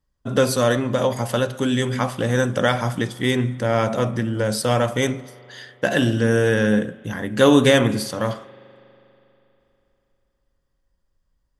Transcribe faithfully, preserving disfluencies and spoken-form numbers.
ده سهرين بقى وحفلات كل يوم حفلة هنا، انت رايح حفلة فين، انت هتقضي السهرة فين. لا ال يعني الجو جامد الصراحة.